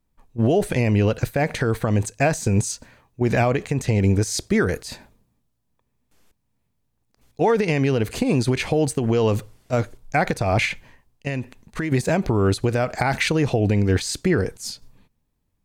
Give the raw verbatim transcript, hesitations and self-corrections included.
Wolf amulet affect her from its essence without it containing the spirit? Or the amulet of kings, which holds the will of uh, Akatosh and previous emperors without actually holding their spirits?